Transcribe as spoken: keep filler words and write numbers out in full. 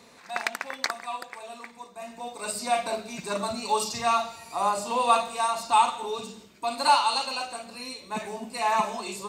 Hong Kong, Macau, Kuala Lumpur, Bangkok, Russia, Turkey, Germany, Austria, Slovakia, star cruise, पंद्रह अलग अलग कंट्री मैं घूम के आया हूँ इस